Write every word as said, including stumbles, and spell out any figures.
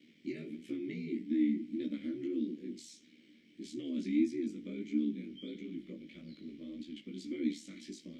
You know, for me, the you know the hand drill, it's it's not as easy as the bow drill. You know, bow drill, you've got mechanical advantage, but it's very satisfying.